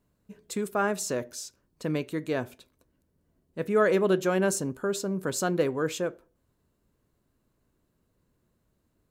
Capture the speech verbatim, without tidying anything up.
two five six to make your gift. If you are able to join us in person for Sunday worship,